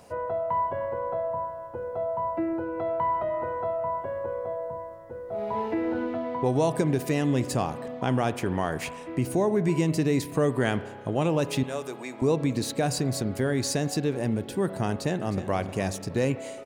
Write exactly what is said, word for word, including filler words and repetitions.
Well, welcome to Family Talk. I'm Roger Marsh. Before we begin today's program, I want to let you know that we will be discussing some very sensitive and mature content on the broadcast today.